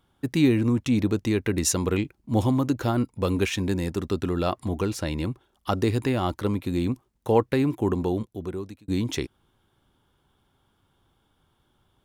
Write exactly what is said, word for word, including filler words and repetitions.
ആയിരത്തി എഴുന്നൂറ്റി ഇരുപത്തിയെട്ട് ഡിസംബറിൽ മുഹമ്മദ് ഖാൻ ബംഗഷിന്റെ നേതൃത്വത്തിലുള്ള മുഗൾ സൈന്യം അദ്ദേഹത്തെ ആക്രമിക്കുകയും കോട്ടയും കുടുംബവും ഉപരോധിക്കുകയും ചെയ്തു.